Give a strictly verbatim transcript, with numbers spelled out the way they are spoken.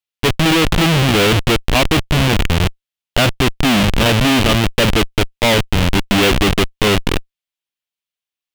If you will please note the proper permission. After two, my views on the subject of falsing with the edge of disclosure.